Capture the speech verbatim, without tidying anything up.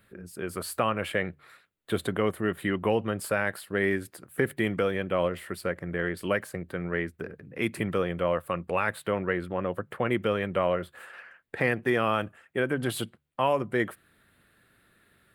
is, is astonishing. Just to go through a few, Goldman Sachs raised fifteen billion dollars for secondaries. Lexington raised an eighteen billion dollars fund. Blackstone raised one over twenty billion dollars. Pantheon, you know, they're just all the big